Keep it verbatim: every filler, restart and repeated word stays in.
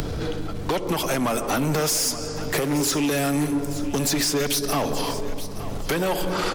Gott noch einmal anders kennenzulernen und sich selbst auch. Wenn auch